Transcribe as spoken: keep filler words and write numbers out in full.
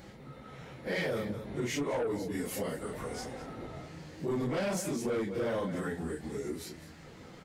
And there should always be a flanker present. When the mast is laid down during rig moves,